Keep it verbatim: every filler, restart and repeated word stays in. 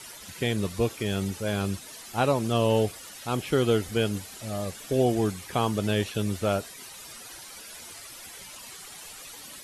became the bookends. And I don't know, I'm sure there's been uh, forward combinations that